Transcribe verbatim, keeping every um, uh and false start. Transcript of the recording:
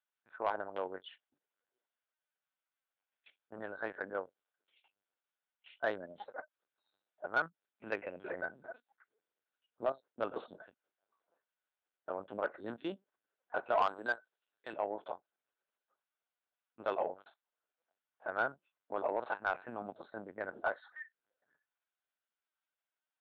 في واحدة ما جاوبتش. مين اللي خايفة تجاوب؟ أيمن. تمام؟ ده كانت أيمن. خلاص ده التصنيف. لو انتم مركزين فيه هتلاقوا عندنا الأورطة. ده الأورطة. تمام؟ والأورطة احنا عارفين انهم متصلين بالجانب الأيسر.